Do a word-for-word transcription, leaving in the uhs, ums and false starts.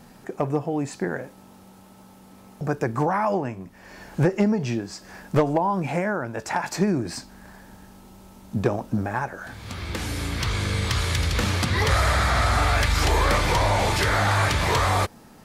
of the Holy Spirit. But the growling, the images, the long hair and the tattoos don't matter.